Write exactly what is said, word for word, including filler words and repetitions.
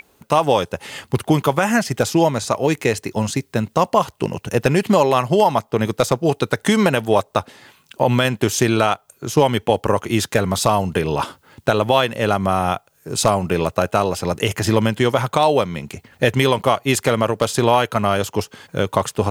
tavoite, mutta kuinka vähän sitä Suomessa oikeasti on sitten tapahtunut. Että nyt me ollaan huomattu, niin kuin tässä on puhuttu, että kymmenen vuotta on menty sillä Suomi Pop Rock -iskelmä soundilla, tällä Vain elämää soundilla tai tällaisella, että ehkä silloin menty jo vähän kauemminkin. Että milloinka iskelmä rupesi silloin aikanaan joskus